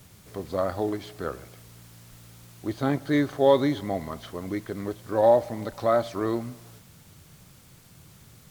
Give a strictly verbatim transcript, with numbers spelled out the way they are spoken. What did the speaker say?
of thy Holy Spirit. We thank thee for these moments when we can withdraw from the classroom